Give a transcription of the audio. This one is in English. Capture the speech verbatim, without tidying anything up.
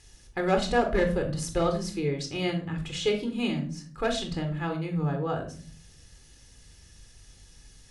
I rushed out barefoot and dispelled his fears and, after shaking hands, questioned him how he knew who I was.